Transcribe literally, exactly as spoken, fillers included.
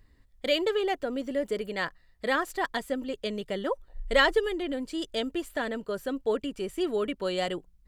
రెండువేల తొమ్మిదిలో జరిగిన రాష్ట్ర అసెంబ్లీ ఎన్నికల్లో రాజమండ్రి నుంచి ఎంపీ స్థానం కోసం పోటీ చేసి ఓడిపోయారు.